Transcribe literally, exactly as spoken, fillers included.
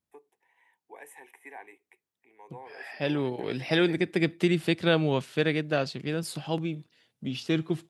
واسهل كتير عليك، الموضوع ما بقاش اللي هو انت حلو، الحلو انك انت جبت لي فكره موفره جدا، عشان في ناس صحابي بيشتركوا في